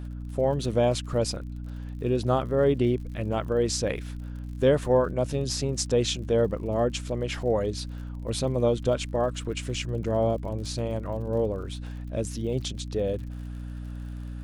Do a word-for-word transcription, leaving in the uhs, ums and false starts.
forms a vast crescent. It is not very deep and not very safe. Therefore, nothing is seen stationed there but large Flemish hoys, or some of those Dutch barks which fishermen draw up on the sand on rollers, as the ancients did,